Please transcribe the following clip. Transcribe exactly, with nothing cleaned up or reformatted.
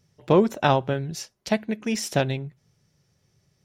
Both albums technically stunning.